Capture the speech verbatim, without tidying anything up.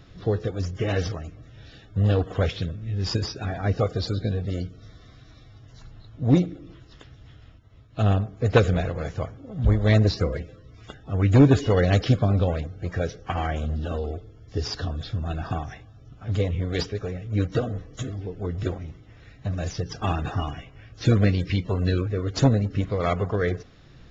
report that was dazzling, no question. This is, I, I thought this was going to be, we, um, it doesn't matter what I thought. We ran the story. Uh, we do the story, and I keep on going because I know this comes from on high. Again, heuristically, you don't do what we're doing unless it's on high. Too many people knew. There were too many people at Abu Ghraib